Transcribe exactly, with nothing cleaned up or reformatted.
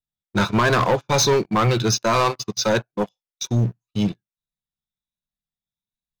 Nach meiner Auffassung mangelt es daran zurzeit noch zu viel.